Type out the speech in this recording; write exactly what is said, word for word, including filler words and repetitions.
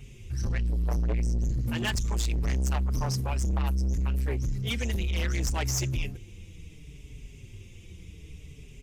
for rental properties, and that's pushing rents up across most parts of the country, even in the areas like Sydney and